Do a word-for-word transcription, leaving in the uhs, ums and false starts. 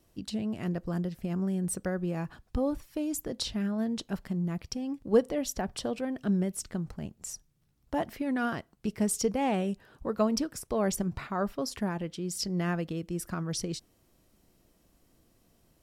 Teaching and a blended family in suburbia both face the challenge of connecting with their stepchildren amidst complaints. But fear not, because today we're going to explore some powerful strategies to navigate these conversations.